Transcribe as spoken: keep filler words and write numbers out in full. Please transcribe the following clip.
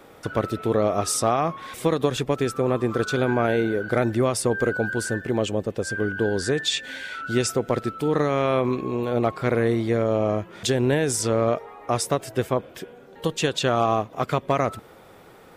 Partitura a sa, fără doar și poate, este una dintre cele mai grandioase opere compuse în prima jumătate a secolului douăzeci. Este o partitură în a cărei geneză a stat, de fapt, tot ceea ce a acaparat